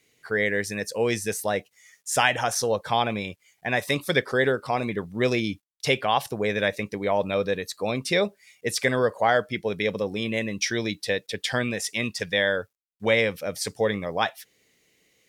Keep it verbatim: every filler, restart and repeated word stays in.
creators. And it's always this like side hustle economy. And I think for the creator economy to really take off the way that I think that we all know that it's going to, it's going to require people to be able to lean in and truly to, to turn this into their way of, of supporting their life.